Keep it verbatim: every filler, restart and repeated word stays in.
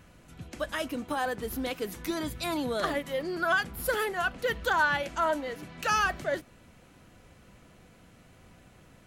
But I can pilot this mech as good as anyone. I did not sign up to die on this godforsaken...